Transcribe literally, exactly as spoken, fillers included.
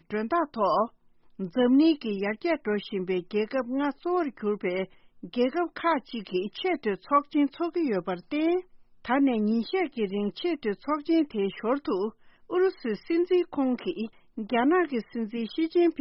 Drondato, Zemniki Yaketo Shimbe, Gagab Nasor Kurbe, Gagab Kachiki, Chet, Tsokjin Tokyo Barte, Tane Nishaki Ring Chet, Tsokjin Te Shortu, Urus Sinzi Konki, Gyanagi Sinzi Shi Jinping.